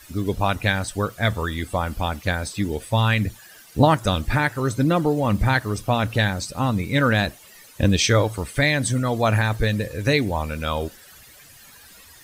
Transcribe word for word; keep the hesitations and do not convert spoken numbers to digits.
Google Podcasts, wherever you find podcasts, you will find Locked On Packers, the number one Packers podcast on the internet, and the show for fans who know what happened. They want to know.